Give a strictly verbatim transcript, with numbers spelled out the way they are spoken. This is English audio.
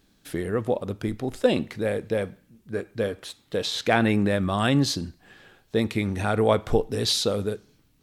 fear of what other people think. They're they're they're they're, they're scanning their minds and thinking, how do I put this so that